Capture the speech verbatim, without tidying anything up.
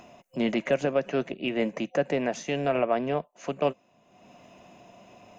Nire ikasle batzuek identitate nazionala baino futbol